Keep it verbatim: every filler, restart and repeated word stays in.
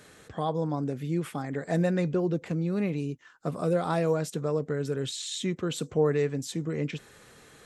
problem on the viewfinder. And then they build a community of other iOS developers that are super supportive and super interested